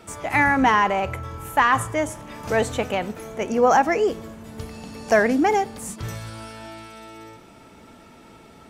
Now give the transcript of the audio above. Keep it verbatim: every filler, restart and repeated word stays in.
Aromatic, fastest roast chicken that you will ever eat. thirty minutes.